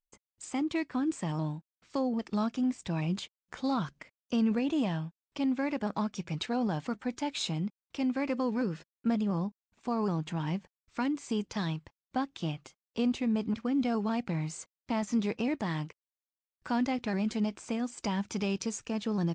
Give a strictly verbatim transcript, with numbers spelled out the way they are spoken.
center console, full with locking storage, clock, in radio, convertible occupant roller for protection, convertible roof, manual, four-wheel drive, front seat type, bucket, intermittent window wipers, passenger airbag. Contact our internet sales staff today to schedule an